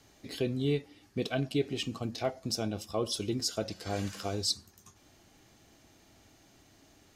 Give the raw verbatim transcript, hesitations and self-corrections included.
Grenier mit angeblichen Kontakten seiner Frau zu linksradikalen Kreisen.